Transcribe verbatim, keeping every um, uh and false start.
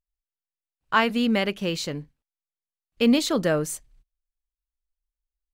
I V medication. Initial dose,